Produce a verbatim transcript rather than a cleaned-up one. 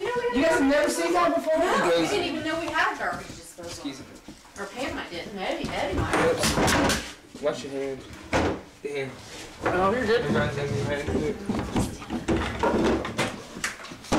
You guys have never seen that before? No, we didn't even know we had garbage disposal. Excuse me. Or Pam might didn't. Eddie, Eddie might. Oops. Wash your hands. Damn. Oh, you're good.